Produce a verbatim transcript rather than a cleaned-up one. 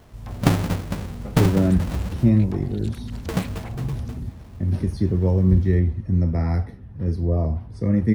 to run cantilevers. And you can see the rolling majig in the back as well. So anything